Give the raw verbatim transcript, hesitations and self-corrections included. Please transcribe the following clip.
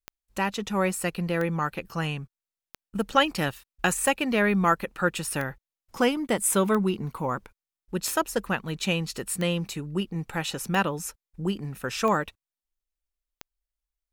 Statutory secondary market claim. The plaintiff, a secondary market purchaser, claimed that Silver Wheaton Corp, which subsequently changed its name to Wheaton Precious Metals, Wheaton for short,